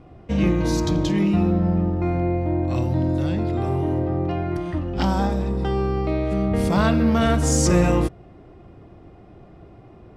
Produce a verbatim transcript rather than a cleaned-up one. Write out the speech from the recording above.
Used to dream all night long. I find myself